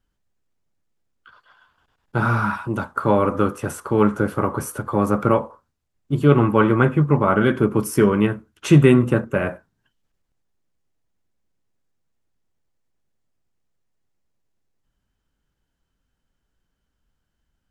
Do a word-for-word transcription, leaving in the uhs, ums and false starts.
Ah, d'accordo, ti ascolto e farò questa cosa, però io non voglio mai più provare le tue pozioni. Accidenti a te.